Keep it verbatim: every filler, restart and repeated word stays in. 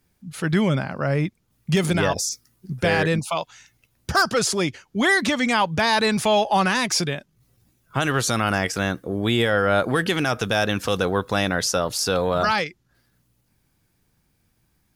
for doing that, right? Giving yes. out bad Very. info. Purposely, we're giving out bad info on accident. one hundred percent on accident. We are uh, we're giving out the bad info that we're playing ourselves. So uh, right.